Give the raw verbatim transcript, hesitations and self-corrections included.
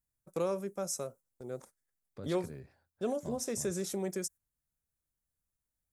a prova e passar, entendeu? E Pode eu, crer. eu não, não sei se Nossa, mano. existe muito isso